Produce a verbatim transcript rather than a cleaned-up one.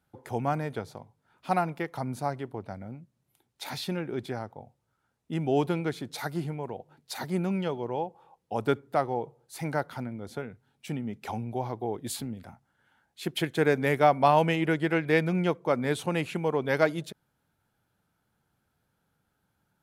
교만해져서 하나님께 감사하기보다는 자신을 의지하고 이 모든 것이 자기 힘으로, 자기 능력으로 얻었다고 생각하는 것을 주님이 경고하고 있습니다. 십칠 절에 내가 마음에 이르기를 내 능력과 내 손의 힘으로 내가 이